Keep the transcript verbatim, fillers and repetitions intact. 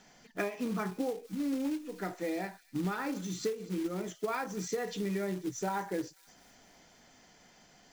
é, embarcou muito café, mais de seis milhões, quase sete milhões de sacas